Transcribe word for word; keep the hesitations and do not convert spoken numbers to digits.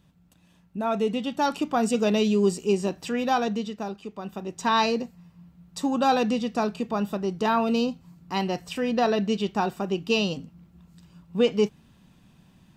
Now the digital coupons you're going to use is a three dollar digital coupon for the Tide, two dollar digital coupon for the Downy, and a three dollar digital for the Gain. With the